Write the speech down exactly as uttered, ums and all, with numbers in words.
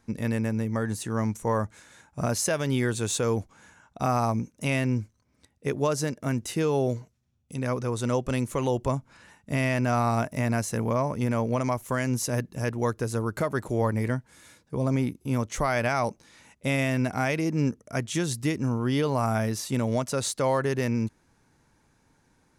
and, and in the emergency room for uh, seven years or so. Um, and it wasn't until, you know, there was an opening for LOPA. And uh, and I said, well, you know, one of my friends had, had worked as a recovery coordinator. So, well, let me, you know, try it out. And I didn't, I just didn't realize, you know, once I started and